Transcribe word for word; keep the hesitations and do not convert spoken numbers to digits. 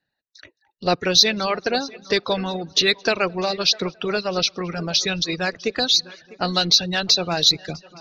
La present ordre té com a objecte regular l'estructura de les programacions didàctiques en l'ensenyança bàsica.